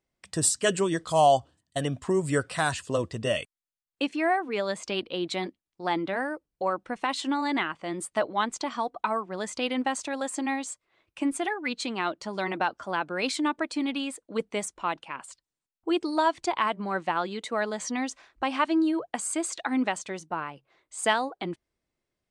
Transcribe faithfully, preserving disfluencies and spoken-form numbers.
to schedule your call and improve your cash flow today. If you're a real estate agent, lender, or professional in Athens that wants to help our real estate investor listeners, consider reaching out to learn about collaboration opportunities with this podcast. We'd love to add more value to our listeners by having you assist our investors buy, sell, and